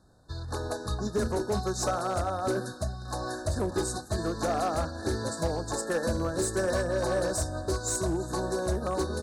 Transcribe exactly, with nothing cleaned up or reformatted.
Y debo confesar que aunque he sufrido ya las noches que no estés, sufriré aún.